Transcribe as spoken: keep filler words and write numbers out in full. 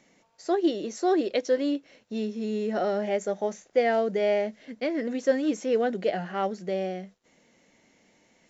so he so he actually he he uh, has a hostel there then recently he say he want to get a house there